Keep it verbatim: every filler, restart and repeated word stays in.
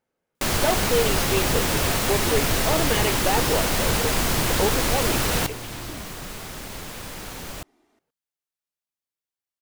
Self-cleaning speed filters incorporate automatic backwash filters to overcome these leakages.